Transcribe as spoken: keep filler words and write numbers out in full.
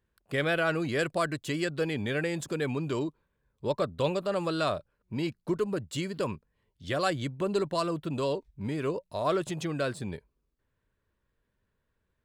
కెమెరాను ఏర్పాటు చెయ్యొద్దని నిర్ణయించుకునే ముందు, ఒక దొంగతనం వల్ల మీ కుటుంబ జీవితం ఎలా ఇబ్బందుల పాలవుతుందో మీరు ఆలోచించి ఉండాల్సింది.